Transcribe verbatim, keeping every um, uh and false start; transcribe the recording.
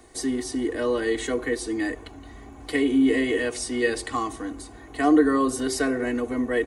C C L A showcasing at K E A F C S conference. Calendar Girls this Saturday, November eighth.